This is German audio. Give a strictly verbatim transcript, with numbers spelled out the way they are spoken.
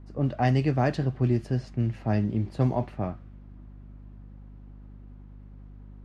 und einige weitere Polizisten fallen ihm zum Opfer.